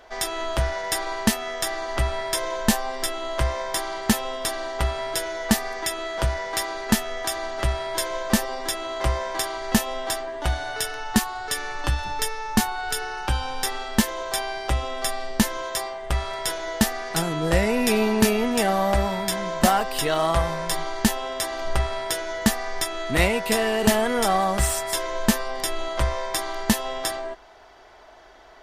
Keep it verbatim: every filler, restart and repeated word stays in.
I'm laying in your backyard, naked and lost.